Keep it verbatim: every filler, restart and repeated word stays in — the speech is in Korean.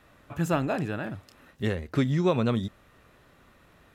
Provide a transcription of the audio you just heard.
앞에서 한 거 아니잖아요. 예, 그 이유가 뭐냐면